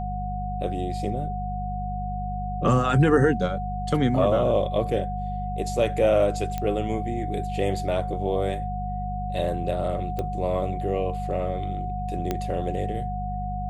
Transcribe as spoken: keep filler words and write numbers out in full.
Have you seen that? Uh, I've never heard that. Tell me more about it. Oh, okay. It's like uh, it's a thriller movie with James McAvoy and um, the blonde girl from the new Terminator.